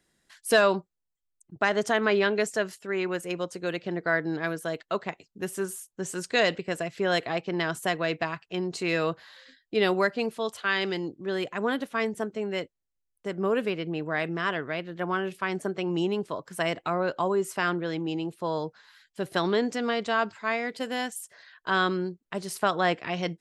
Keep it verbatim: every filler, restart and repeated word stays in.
So by the time my youngest of three was able to go to kindergarten, I was like, okay, this is, this is good, because I feel like I can now segue back into, you know, working full time. And really, I wanted to find something that, that motivated me, where I mattered, right? And I wanted to find something meaningful, because I had always found really meaningful fulfillment in my job prior to this. Um, I just felt like I had